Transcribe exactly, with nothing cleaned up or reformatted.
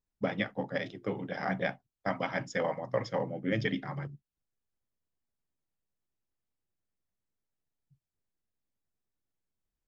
banyak kok kayak gitu, udah ada tambahan sewa motor, sewa mobilnya jadi aman.